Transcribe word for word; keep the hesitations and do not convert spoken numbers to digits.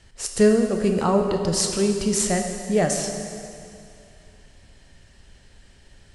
Still looking out at the street, he said, "Yes."